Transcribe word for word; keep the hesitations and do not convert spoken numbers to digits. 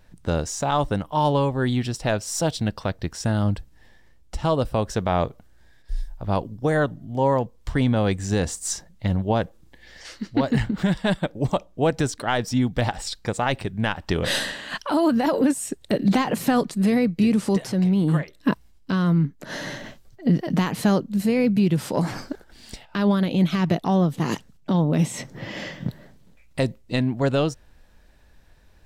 the South and all over. You just have such an eclectic sound. Tell the folks about about where Laurel Primo exists and what what what what describes you best, because I could not do it. Oh, that was that felt very beautiful to okay, me. Great. Um, that felt very beautiful. I want to inhabit all of that always. And, and were those